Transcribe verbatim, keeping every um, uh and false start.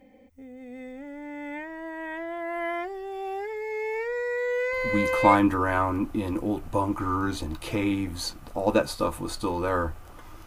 We climbed around in old bunkers and caves. All that stuff was still there.